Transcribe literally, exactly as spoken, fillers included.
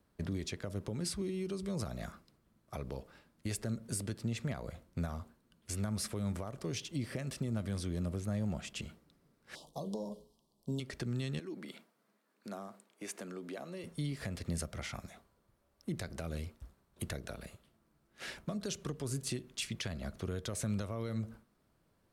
znajduję ciekawe pomysły i rozwiązania. Albo jestem zbyt nieśmiały na znam swoją wartość i chętnie nawiązuję nowe znajomości. Albo nikt mnie nie lubi na jestem lubiany i chętnie zapraszany. I tak dalej, i tak dalej. Mam też propozycje ćwiczenia, które czasem dawałem